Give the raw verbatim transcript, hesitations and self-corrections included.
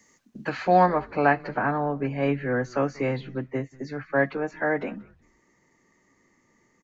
The form of collective animal behavior associated with this is referred to as herding.